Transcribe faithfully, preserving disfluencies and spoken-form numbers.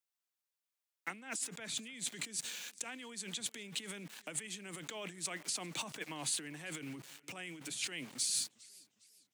And that's the best news, because Daniel isn't just being given a vision of a God who's like some puppet master in heaven playing with the strings.